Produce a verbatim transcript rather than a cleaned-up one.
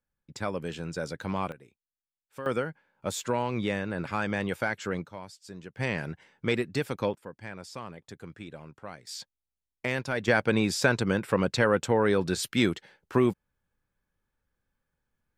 televisions as a commodity. Further, a strong yen and high manufacturing costs in Japan made it difficult for Panasonic to compete on price. Anti-Japanese sentiment from a territorial dispute proved